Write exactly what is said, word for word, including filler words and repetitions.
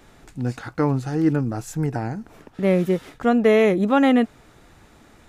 네, 가까운 사이는 맞습니다. 네, 이제 그런데 이번에는